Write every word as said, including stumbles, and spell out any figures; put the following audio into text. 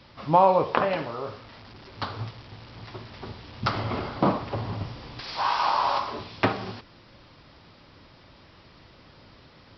smallest hammer.